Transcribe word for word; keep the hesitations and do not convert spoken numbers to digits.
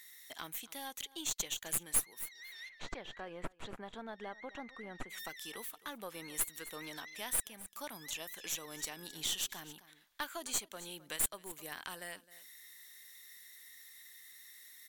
amfiteatr i ścieżka zmysłów. Ścieżka jest przeznaczona dla początkujących fakirów, albowiem jest wypełniona piaskiem, korą drzew, żołędziami i szyszkami, a chodzi się po niej bez obuwia, ale...